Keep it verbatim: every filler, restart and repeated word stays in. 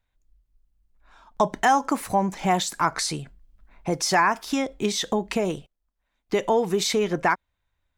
Op elke front heerst actie. Het zaakje is oké. De O W C-redactie